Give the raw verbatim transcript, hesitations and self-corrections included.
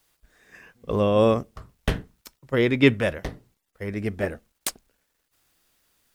Lord, pray to get better. Pray to get better.